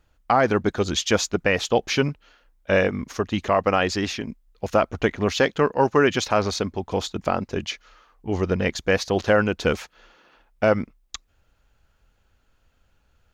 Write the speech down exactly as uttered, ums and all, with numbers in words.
either because it's just the best option um, for decarbonisation of that particular sector, or where it just has a simple cost advantage over the next best alternative. Um,